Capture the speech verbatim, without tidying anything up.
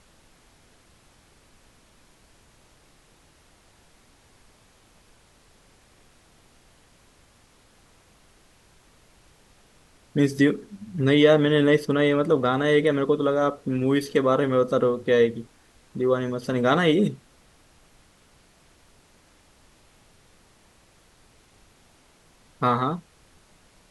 Means the नहीं यार, मैंने नहीं सुना ये, मतलब गाना है क्या? मेरे को तो लगा आप मूवीज के बारे में बता रहे हो, क्या है कि दीवानी मस्तानी गाना है ये? हाँ हाँ।